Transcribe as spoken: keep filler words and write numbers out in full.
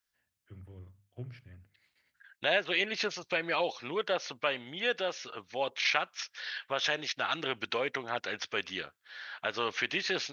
irgendwo rumstehen. Naja, so ähnlich ist es bei mir auch. Nur, dass bei mir das Wort Schatz wahrscheinlich eine andere Bedeutung hat als bei dir. Also für dich ist